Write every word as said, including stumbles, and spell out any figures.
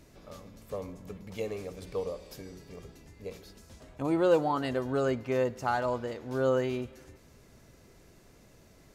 um, from the beginning of this build-up to you know, the games. And we really wanted a really good title that really